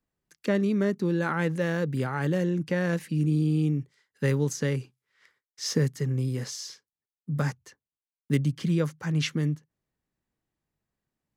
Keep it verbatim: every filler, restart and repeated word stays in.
كلمة العذاب على الكافرين. They will say, certainly yes, but the decree of punishment